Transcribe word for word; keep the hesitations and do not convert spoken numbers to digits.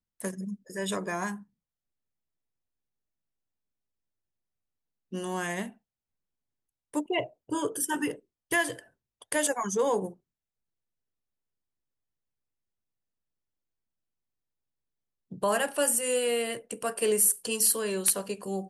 Fazer uma coisa é jogar, não é? Porque tu, tu sabe, quer, quer jogar um jogo? Bora fazer tipo aqueles Quem Sou Eu, só que com o